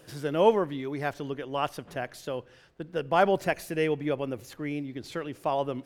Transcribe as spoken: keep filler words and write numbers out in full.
this is an overview. We have to look at lots of texts. So the, the Bible text today will be up on the screen. You can certainly follow them